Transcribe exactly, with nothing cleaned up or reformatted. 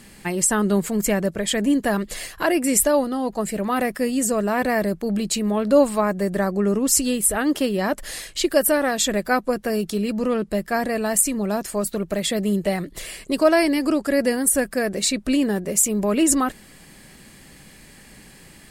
Mai stând în funcția de președinte, ar exista o nouă confirmare că izolarea Republicii Moldova de dragul Rusiei s-a încheiat și că țara își recapătă echilibrul pe care l-a simulat fostul președinte. Nicolae Negru crede însă că, deși plină de simbolism, ar